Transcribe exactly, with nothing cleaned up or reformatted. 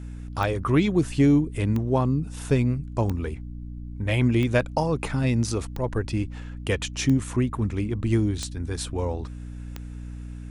I agree with you in one thing only, namely that all kinds of property get too frequently abused in this world.